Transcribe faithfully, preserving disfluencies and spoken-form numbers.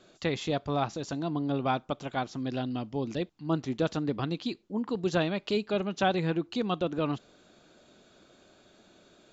टेसिया पलाससँग मंगलबार पत्रकार सम्मेलनमा बोल्दै मन्त्री डटनले भने कि उनको बुझाइमा केही कर्मचारीहरू के मद्दत गर्न